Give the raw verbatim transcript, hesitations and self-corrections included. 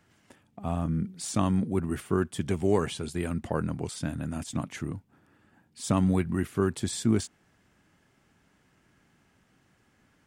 Um, some would refer to divorce as the unpardonable sin, and that's not true. Some would refer to suicide.